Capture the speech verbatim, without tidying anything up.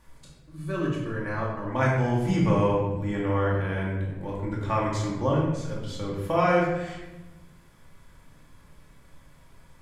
Village Burnout, or Michael Vibo, Leonore, and welcome to Comics and Blunts, episode five.